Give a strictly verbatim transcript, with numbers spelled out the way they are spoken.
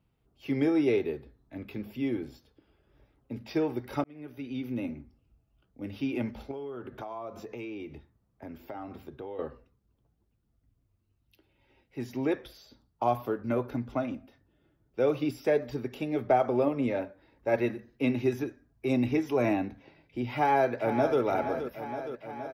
humiliated and confused, until the coming of the evening, when he implored God's aid and found the door. His lips offered no complaint, though he said to the king of Babylonia that it, in his in his land he had another Labyrinth.